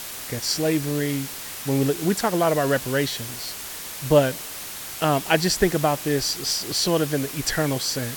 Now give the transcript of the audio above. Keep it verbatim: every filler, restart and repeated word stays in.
at slavery. When we look, we talk a lot about reparations, but um, I just think about this sort of in the eternal sense.